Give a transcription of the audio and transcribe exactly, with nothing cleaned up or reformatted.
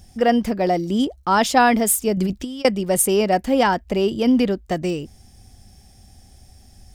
ಗ್ರಂಥಗಳಲ್ಲಿ ಆಷಾಢಸ್ಯ ದ್ವಿತೀಯ ದಿವಸೇ ರಥಯಾತ್ರೆ ಎಂದಿರುತ್ತದೆ.